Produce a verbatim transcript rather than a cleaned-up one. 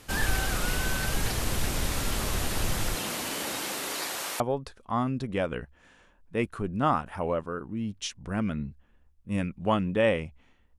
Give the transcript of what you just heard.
Traveled on together. They could not, however, reach Bremen in one day.